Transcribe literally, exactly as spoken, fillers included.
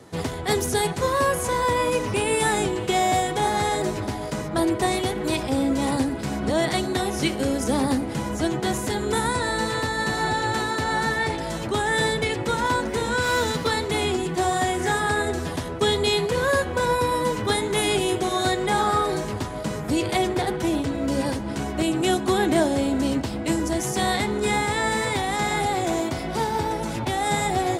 Em sẽ có say khi anh kề bên, bàn tay lướt nhẹ nhàng, lời anh nói dịu dàng, rằng ta sẽ mãi quên đi quá khứ, quên đi thời gian, quên đi nước mắt, quên đi buồn đau. Vì em đã tìm được tình yêu của đời mình, đừng rời xa em nhé. Yeah, yeah.